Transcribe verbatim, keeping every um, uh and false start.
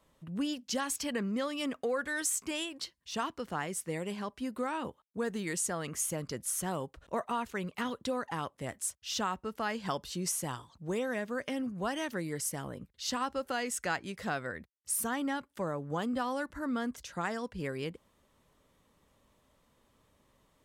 We just hit a million orders stage. Shopify's there to help you grow. Whether you're selling scented soap or offering outdoor outfits, Shopify helps you sell. Wherever and whatever you're selling, Shopify's got you covered. Sign up for a one dollar per month trial period